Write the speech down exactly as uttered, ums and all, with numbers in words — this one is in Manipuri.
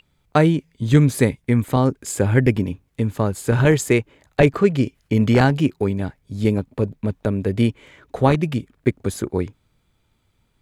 ꯑꯩ ꯌꯨꯝꯁꯦ ꯏꯝꯐꯥꯜ ꯁꯍꯔꯗꯒꯤꯅꯤ ꯏꯝꯐꯥꯜ ꯁꯍꯔꯁꯦ ꯑꯩꯈꯣꯏꯒꯤ ꯏꯟꯗꯤꯌꯥꯒꯤ ꯑꯣꯏꯅ ꯌꯦꯡꯉꯛꯄ ꯃꯇꯝꯗꯗꯤ ꯈ꯭ꯋꯥꯏꯗꯒꯤ ꯄꯤꯛꯄꯁꯨ ꯑꯣꯏ꯫